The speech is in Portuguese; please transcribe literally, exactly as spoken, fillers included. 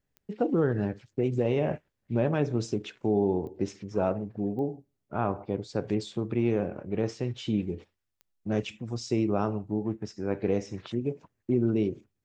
computador, né? Porque a ideia não é mais você, tipo, pesquisar no Google, ah, eu quero saber sobre a Grécia Antiga. Não é tipo você ir lá no Google e pesquisar Grécia Antiga e ler.